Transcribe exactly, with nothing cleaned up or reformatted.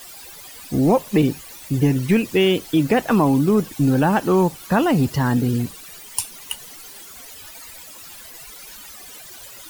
woɓɓe nder julɓe e gaɗa mawlud nulaaɗo kala hitaande.